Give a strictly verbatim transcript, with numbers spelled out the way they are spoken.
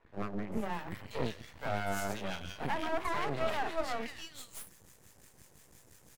Yeah. Uh, yeah. I know how